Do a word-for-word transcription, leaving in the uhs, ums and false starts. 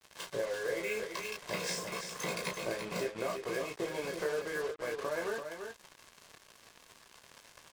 Alrighty. I did not put anything in the carburetor with my primer.